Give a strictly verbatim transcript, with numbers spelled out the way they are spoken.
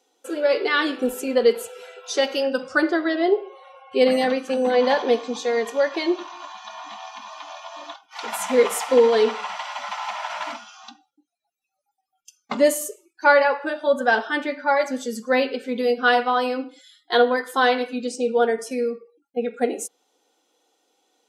Right now you can see that it's checking the printer ribbon, getting everything lined up, making sure it's working. Let's hear it spooling. This card output holds about one hundred cards, which is great if you're doing high volume, and it'll work fine if you just need one or two fingerprinting.